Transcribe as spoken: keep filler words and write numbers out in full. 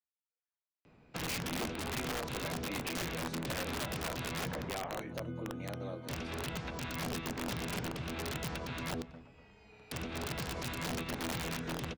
Hi ha el torn colonial de l'Alta.